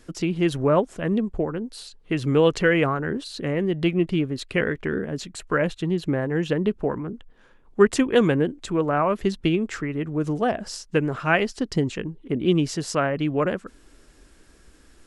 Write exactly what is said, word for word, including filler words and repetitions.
See his wealth and importance, his military honors, and the dignity of his character, as expressed in his manners and deportment, were too eminent to allow of his being treated with less than the highest attention in any society whatever.